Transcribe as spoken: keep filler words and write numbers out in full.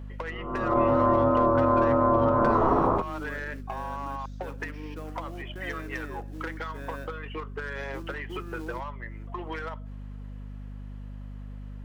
Păi de către care a fost infant și pionierul. Cred că am fost în jur de trei sute de oameni. Clubul era